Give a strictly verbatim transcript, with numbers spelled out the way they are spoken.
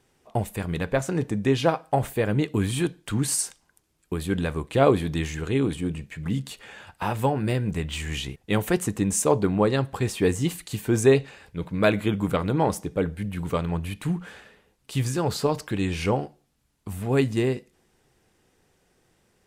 enfermée. La personne était déjà enfermée aux yeux de tous, aux yeux de l'avocat, aux yeux des jurés, aux yeux du public, avant même d'être jugée. Et en fait, c'était une sorte de moyen persuasif qui faisait, donc malgré le gouvernement, c'était pas le but du gouvernement du tout, qui faisait en sorte que les gens voyaient